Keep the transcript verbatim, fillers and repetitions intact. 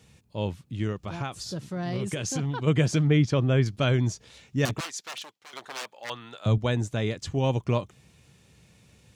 of Europe. Perhaps That's the phrase. we'll get some we'll get some meat on those bones. Yeah, great special program coming up on uh, Wednesday at twelve o'clock.